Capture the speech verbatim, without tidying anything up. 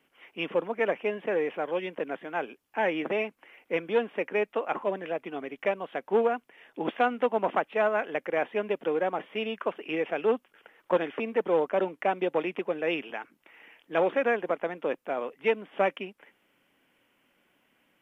informó que la Agencia de Desarrollo Internacional, A I D, envió en secreto a jóvenes latinoamericanos a Cuba, usando como fachada la creación de programas cívicos y de salud con el fin de provocar un cambio político en la isla. La vocera del Departamento de Estado, Jen Psaki,